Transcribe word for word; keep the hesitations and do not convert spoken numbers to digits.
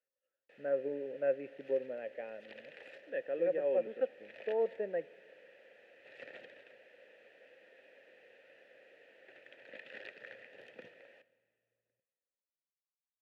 να, δου, να δεις τι μπορούμε να κάνουμε. Ναι, καλό για όλους. Τότε να...